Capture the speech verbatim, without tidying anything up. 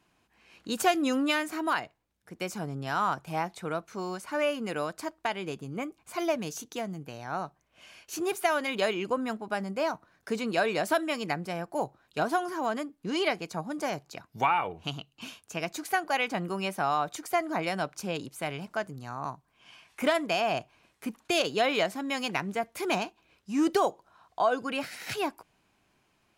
이천육 년 삼월, 그때 저는요, 대학 졸업 후 사회인으로 첫 발을 내딛는 설렘의 시기였는데요. 신입사원을 열일곱 명 뽑았는데요. 그중 열여섯 명이 남자였고 여성사원은 유일하게 저 혼자였죠. 와우. 제가 축산과를 전공해서 축산 관련 업체에 입사를 했거든요. 그런데 그때 열여섯 명의 남자 틈에 유독 얼굴이 하얗고